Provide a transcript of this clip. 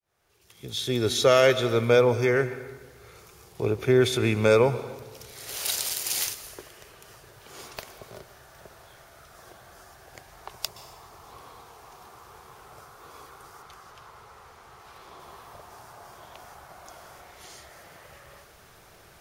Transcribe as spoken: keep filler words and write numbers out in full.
You can see the sides of the metal here, what appears to be metal.